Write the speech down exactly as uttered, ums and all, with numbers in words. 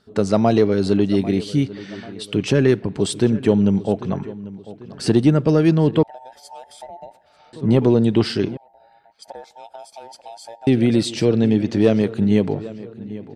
замаливая за людей грехи, стучали по пустым темным окнам. Среди наполовину утопленных не было ни души. И вились черными ветвями к небу.